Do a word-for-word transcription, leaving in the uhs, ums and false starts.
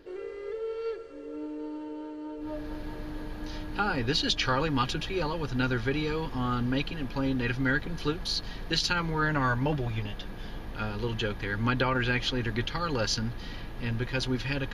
Hi, this is Charlie Montotiello with another video on making and playing Native American flutes. This time we're in our mobile unit. A uh, little joke there. My daughter's actually at her guitar lesson, and because we've had a